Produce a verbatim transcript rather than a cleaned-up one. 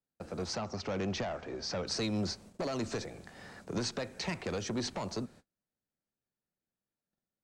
of South Australian charities, so it seems, well, only fitting that this spectacular should be sponsored